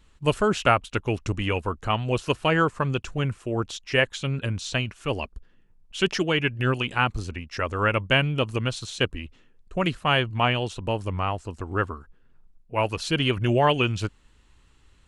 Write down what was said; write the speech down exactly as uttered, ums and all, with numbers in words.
The first obstacle to be overcome was the fire from the twin forts Jackson and Saint Philip, situated nearly opposite each other at a bend of the Mississippi, twenty-five miles above the mouth of the river, while the city of New Orleans